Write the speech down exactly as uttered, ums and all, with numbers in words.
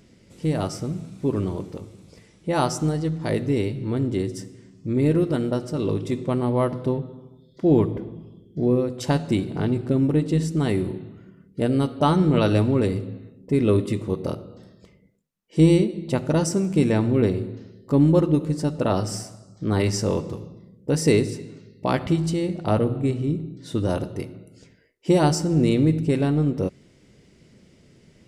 हे आसन पूर्ण होतं. या आसनाचे फायदे म्हणजेच मेरुदंडाचा लवचिकपणा वाढतो, पोट व छाती आणि कमरेचे स्नायू यांना ताण मिळाल्यामुळे ते लवचिक होतात. हे चक्रासन केल्यामुळे कंबरदुखीचा त्रास नाहीसा होतो. तसेच पाठीचे आरोग्यही सुधारते. हे आसन नियमित केल्यानंतर